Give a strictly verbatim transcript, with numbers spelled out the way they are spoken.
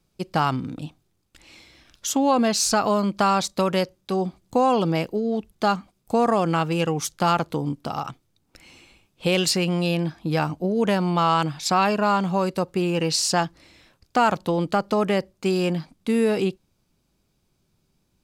Tammi. Suomessa on taas todettu kolme uutta koronavirustartuntaa. Helsingin ja Uudenmaan sairaanhoitopiirissä tartunta todettiin työikäisellä